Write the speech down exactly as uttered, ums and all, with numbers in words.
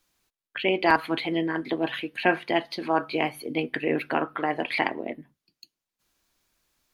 Credaf fod hyn yn adlewyrchu cryfder tafodiaeth unigryw'r Gogledd-orllewin.